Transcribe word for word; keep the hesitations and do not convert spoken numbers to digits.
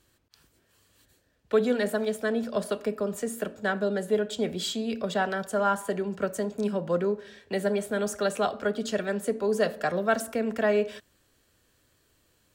Podíl nezaměstnaných osob ke konci srpna byl meziročně vyšší o žádná celá sedm procentního bodu. Nezaměstnanost klesla oproti červenci pouze v Karlovarském kraji.